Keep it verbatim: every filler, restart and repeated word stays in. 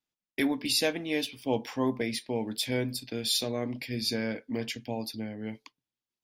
It would be seven years before pro baseball returned to the Salem-Keizer metropolitan area.